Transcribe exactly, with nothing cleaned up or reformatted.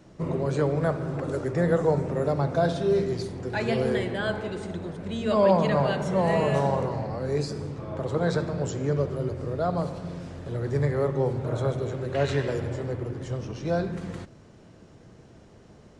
Como decía, una, lo que tiene que ver con programa calle es... ¿Hay alguna de... edad que lo circunscriba? No, ¿Cualquiera no, puede acceder? No, no, no. Es personas que ya estamos siguiendo a través de los programas. En lo que tiene que ver con personas en situación de calle es la Dirección de Protección Social.